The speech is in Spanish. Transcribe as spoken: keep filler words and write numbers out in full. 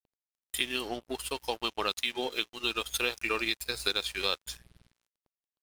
Tiene un busto conmemorativo en uno de los tres glorietes de la ciudad.